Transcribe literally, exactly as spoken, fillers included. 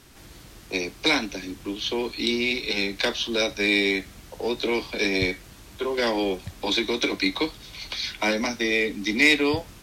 eh, plantas incluso, y eh, cápsulas de otros eh, drogas o, o psicotrópicos, además de dinero,